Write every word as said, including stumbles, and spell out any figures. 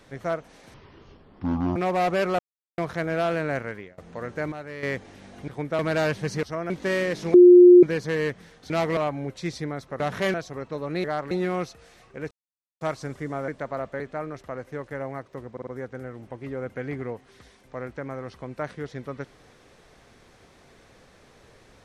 No va a haber la en general en la herrería, por el tema de juntar humedades excesivas. Es un donde se, se no agloba muchísimas personas ajenas, sobre todo niños. El hecho de pasarse encima de la para pedir tal nos pareció que era un acto que podía tener un poquillo de peligro por el tema de los contagios y entonces